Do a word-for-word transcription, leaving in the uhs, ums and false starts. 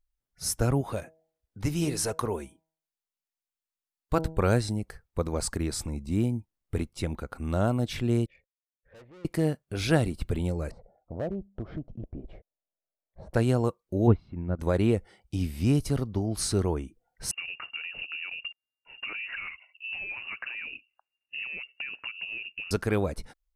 «Старуха, дверь закрой!» Под праздник, под воскресный день, пред тем, как на ночь лечь, хозяйка жарить принялась, варить, тушить и печь. Стояла осень на дворе, и ветер дул сырой. Закрывать.